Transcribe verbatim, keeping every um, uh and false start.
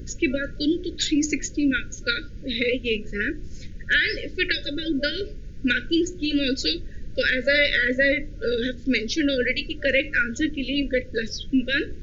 इसके बाद करूँ तो थ्री सिक्सटी मार्क्स का है ये exam. And if we talk about the marking scheme also, तो as I as I have mentioned already कि करेक्ट आंसर के लिए यू गेट प्लस वन